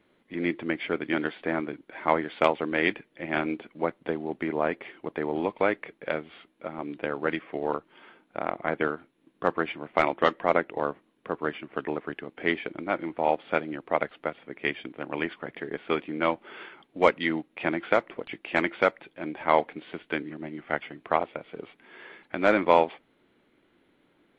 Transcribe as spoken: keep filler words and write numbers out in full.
you need to make sure that you understand that how your cells are made and what they will be like, what they will look like as um, they're ready for uh, either preparation for final drug product or preparation for delivery to a patient. And that involves setting your product specifications and release criteria so that you know what you can accept, what you can accept, and how consistent your manufacturing process is. And that involves